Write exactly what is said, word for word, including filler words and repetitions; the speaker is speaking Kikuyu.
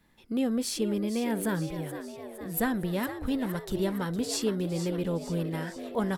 Niyo mĩciĩ mĩnene ya Zambia. Zambia kwĩna makĩria ma mĩciĩ mĩnene mĩrongo ĩna ona